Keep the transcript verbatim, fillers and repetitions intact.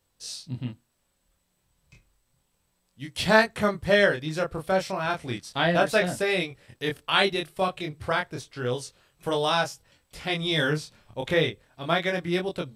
Mm-hmm. You can't compare. These are professional athletes. I That's understand. like saying if I did fucking practice drills for the last ten years, okay, am I going to be able to